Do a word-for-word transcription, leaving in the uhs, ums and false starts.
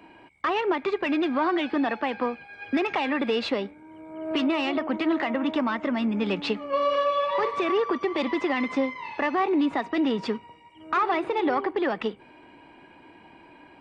അയാൾ മറ്റൊരു പെണ്ണിനെ വിവാഹം കഴിക്കുമെന്ന് ഉറപ്പായപ്പോ നിനക്ക് അയാളോട് ദേഷ്യമായി. പിന്നെ അയാളുടെ കുറ്റങ്ങൾ കണ്ടുപിടിക്കാൻ മാത്രമായി നിന്റെ ലക്ഷ്യം. ഒരു ചെറിയ കുറ്റം പെരുപ്പിച്ച് കാണിച്ച് പ്രഭാരനെ നീ സസ്പെൻഡ് ചെയ്യിച്ചു. ആ വയസ്സിനെ ലോക്കപ്പിലും ആക്കി.